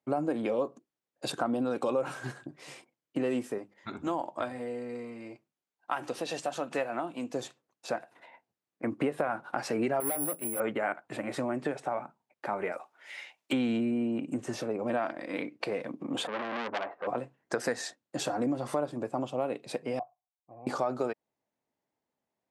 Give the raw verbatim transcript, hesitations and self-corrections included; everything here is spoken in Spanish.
hablando y yo, eso cambiando de color. Y le dice, no, eh... ah, entonces está soltera, ¿no? Y entonces, o sea, empieza a seguir hablando y yo ya, en ese momento ya estaba cabreado. Y entonces le digo, mira, eh, que se va a para esto, ¿vale? Entonces, salimos afuera, empezamos a hablar y ella dijo algo de